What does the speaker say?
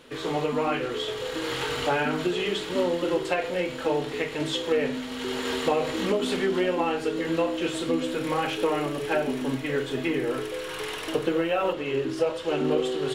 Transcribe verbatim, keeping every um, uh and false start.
Some other riders. Um, there's a useful little technique called kick and scrape. But most of you realise that you're not just supposed to mash down on the pedal from here to here, but the reality is that's when most of us